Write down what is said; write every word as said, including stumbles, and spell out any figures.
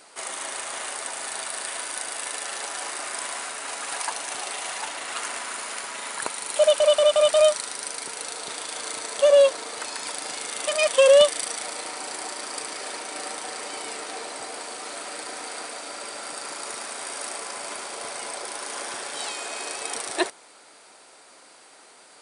Kitty, kitty, kitty, kitty, kitty. Kitty. Come here, kitty.